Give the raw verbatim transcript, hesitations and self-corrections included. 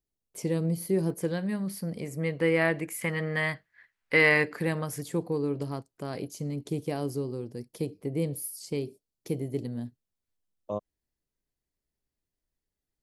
Tiramisu'yu hatırlamıyor musun? İzmir'de yerdik seninle. Ee, kreması çok olurdu hatta. İçinin keki az olurdu. Kek dediğim şey kedi dilimi.